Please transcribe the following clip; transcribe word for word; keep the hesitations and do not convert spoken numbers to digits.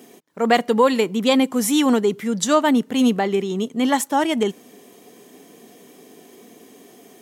Roberto Bolle diviene così uno dei più giovani primi ballerini nella storia del